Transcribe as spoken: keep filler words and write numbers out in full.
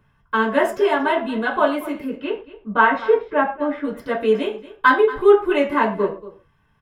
আগস্টে আমার বীমা পলিসি থেকে বার্ষিক প্রাপ্য সুদটা পেলে আমি ফুরফুরে থাকবো।